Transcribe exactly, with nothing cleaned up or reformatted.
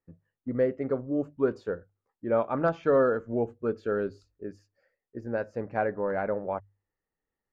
You may think of Wolf Blitzer. You know, I'm not sure if Wolf Blitzer is is is in that same category. I don't watch